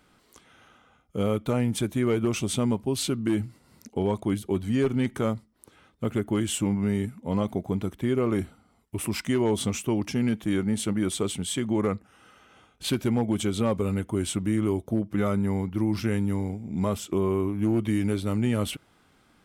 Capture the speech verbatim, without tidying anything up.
Ta inicijativa je došla sama po sebi, ovako od vjernika, dakle koji su mi onako kontaktirali. Osluškivao sam što učiniti jer nisam bio sasvim siguran. Sve te moguće zabrane koje su bile o okupljanju, druženju, mas, ljudi, ne znam ni ja.